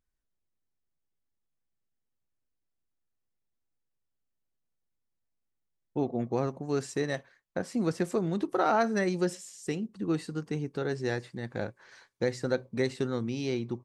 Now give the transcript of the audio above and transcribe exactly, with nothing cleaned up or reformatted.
Pô, concordo com você, né? Assim, você foi muito pra Ásia, né? E você sempre gostou do território asiático, né, cara? Questão da gastronomia e do